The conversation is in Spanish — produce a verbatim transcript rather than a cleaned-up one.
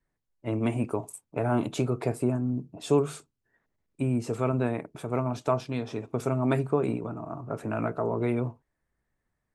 en México. Eran chicos que hacían surf y se fueron de, se fueron a los Estados Unidos y después fueron a México y bueno, al final acabó aquello